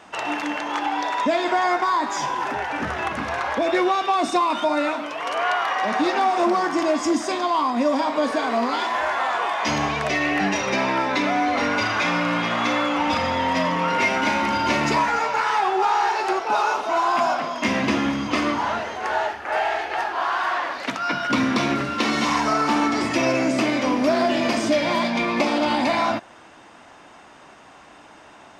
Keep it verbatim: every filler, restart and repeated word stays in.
Thank you very much. We'll do one more song for you. If you know the words of this, you sing along. He'll help us out, all right?